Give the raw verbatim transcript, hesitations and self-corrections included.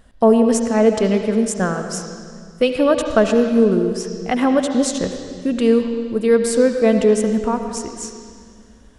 Oh, you misguided dinner-giving snobs! Think how much pleasure you lose, and how much mischief you do with your absurd grandeurs and hypocrisies.